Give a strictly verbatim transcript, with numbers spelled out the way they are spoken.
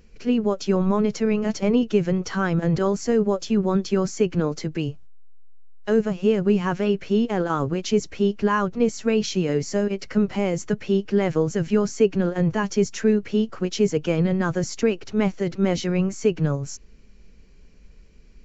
what you're monitoring at any given time and also what you want your signal to be. Over here we have a P L R, which is peak loudness ratio, so it compares the peak levels of your signal, and that is true peak, which is again another strict method measuring signals.